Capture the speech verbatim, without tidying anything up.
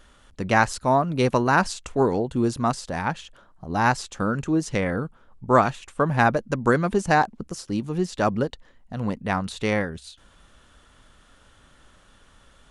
The Gascon gave a last twirl to his mustache, a last turn to his hair, brushed from habit the brim of his hat with the sleeve of his doublet, and went downstairs.